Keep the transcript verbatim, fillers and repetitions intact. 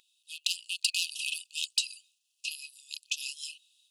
You don't need to go if you don't want to. Carry your mic dryly.